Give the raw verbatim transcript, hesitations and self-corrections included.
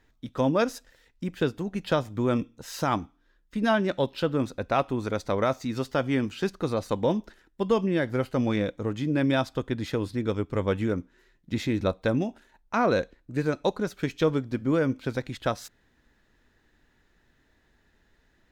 e-commerce i przez długi czas byłem sam. Finalnie odszedłem z etatu, z restauracji i zostawiłem wszystko za sobą, podobnie jak zresztą moje rodzinne miasto, kiedy się z niego wyprowadziłem dziesięć lat temu, ale gdy ten okres przejściowy, gdy byłem przez jakiś czas